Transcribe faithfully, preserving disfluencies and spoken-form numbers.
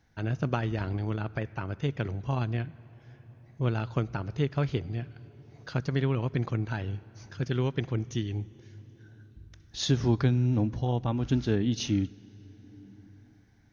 อันนั้นสบายอย่างหนึ่งเวลาไปต่างประเทศกับหลวงพ่อเนี่ยเวลาคนต่างประเทศเขาเห็นเนี่ยเขาจะไม่รู้หรอกว่าเป็นคนไทยเขาจะรู้ว่าเป็นคนจีน师父跟龙坡巴木尊者一起